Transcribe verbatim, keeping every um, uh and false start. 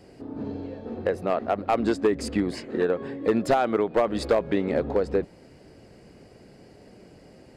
It's not. I'm, I'm just the excuse, you know. In time, it will probably stop being a question.